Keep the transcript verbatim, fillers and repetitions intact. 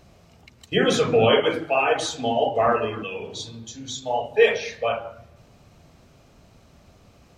Here was a boy with five small barley loaves and two small fish, but